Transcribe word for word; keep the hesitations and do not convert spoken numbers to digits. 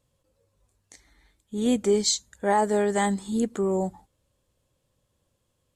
Yiddish rather than Hebrew.